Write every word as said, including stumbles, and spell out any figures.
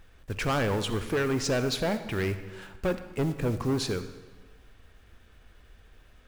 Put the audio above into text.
The trials were fairly satisfactory, but inconclusive.